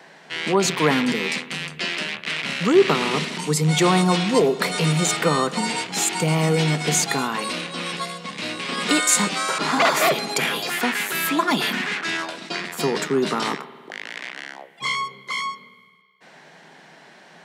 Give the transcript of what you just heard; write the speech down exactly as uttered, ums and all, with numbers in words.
was grounded. Rhubarb was enjoying a walk in his garden, staring at the sky. It's a perfect day for flying, thought Rhubarb.